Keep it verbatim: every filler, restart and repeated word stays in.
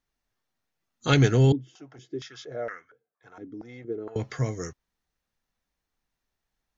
I'm an old superstitious Arab, and I believe in our proverb.